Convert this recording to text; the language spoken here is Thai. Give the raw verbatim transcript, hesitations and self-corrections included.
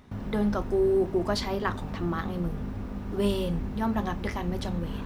เดินกับกูกูก็ใช้หลักของธรรมะไงมึงเวรย่อมระงับด้วยการไม่จองเวร